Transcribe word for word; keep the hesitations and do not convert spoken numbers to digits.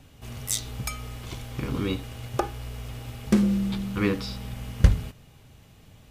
Here, let me, let me, it's,